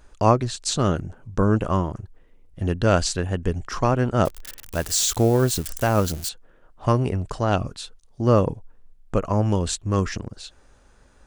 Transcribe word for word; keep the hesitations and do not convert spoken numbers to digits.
August sun burned on, and the dust that had been trodden up by the scores of thousands hung in clouds, low but almost motionless.